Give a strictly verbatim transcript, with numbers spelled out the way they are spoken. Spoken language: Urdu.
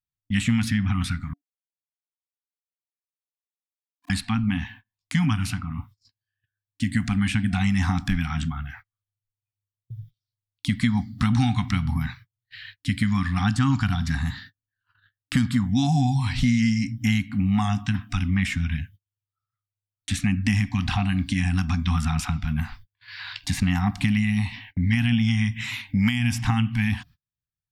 یشوع مسیح بھروسہ کرو۔ اس پد میں کیوں بھروسہ کرو؟ کیونکہ پرمیشور کے دائنے ہاتھ پہ وراجمان ہے، کیونکہ وہ پربھوؤں کا پربھو ہے، کیونکہ وہ راجاؤں کا راجا ہے، کیونکہ وہ ہی ایک ماتر پرمیشور ہے جس نے دیہ کو دھارن کیا ہے لگ بھگ دو ہزار سال پہلے، جس نے آپ کے لیے، میرے لیے، میرے استھان پہ